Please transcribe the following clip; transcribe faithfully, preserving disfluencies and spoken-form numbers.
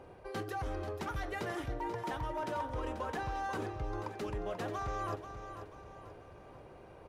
Worry about